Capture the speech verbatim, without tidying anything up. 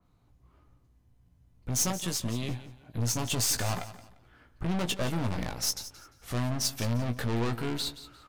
But it's not just me, and it's not just Scott. Pretty much everyone I asked, friends, family, co-workers,